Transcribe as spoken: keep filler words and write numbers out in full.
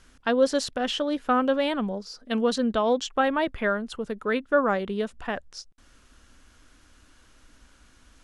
I was especially fond of animals and was indulged by my parents with a great variety of pets.